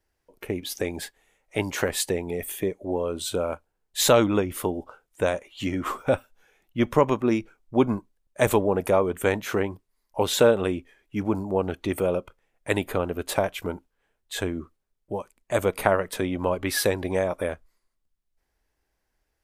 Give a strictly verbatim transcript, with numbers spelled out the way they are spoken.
keeps things interesting. If it was uh, so lethal that you you probably wouldn't ever want to go adventuring, or certainly you wouldn't want to develop any kind of attachment to whatever character you might be sending out there.